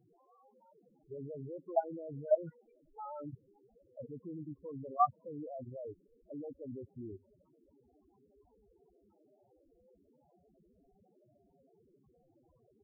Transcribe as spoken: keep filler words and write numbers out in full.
There's a zip line as well, and opportunity for the luxury as well. I look at this view.